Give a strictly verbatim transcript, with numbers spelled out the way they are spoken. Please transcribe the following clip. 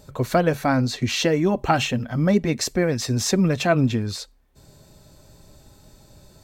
or fellow fans who share your passion and may be experiencing similar challenges.